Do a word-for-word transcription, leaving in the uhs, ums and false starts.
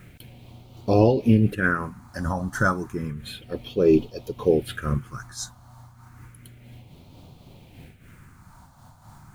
All in-town and home travel games are played at the Colts Complex.